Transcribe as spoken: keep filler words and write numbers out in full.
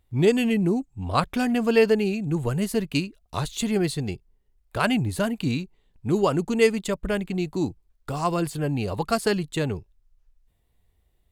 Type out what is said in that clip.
నేను నిన్ను మాట్లాడనివ్వలేదని నువ్వనేసరికి ఆశ్చర్యమేసింది, కానీ నిజానికి నువ్వు అనుకునేవి చెప్పడానికి నీకు కావలసినన్ని అవకాశాలిచ్చాను.